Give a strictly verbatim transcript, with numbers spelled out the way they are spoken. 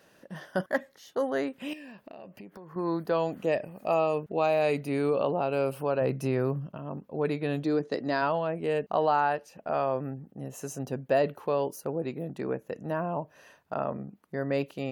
Actually, uh, people who don't get uh, why I do a lot of what I do. Um, what are you going to do with it now? I get a lot. Um, this isn't a bed quilt, so what are you going to do with it now? Um, you're making